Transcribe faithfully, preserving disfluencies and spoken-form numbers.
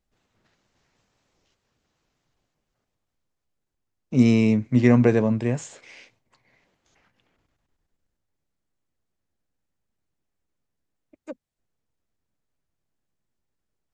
¿Y, ¿y qué nombre te pondrías?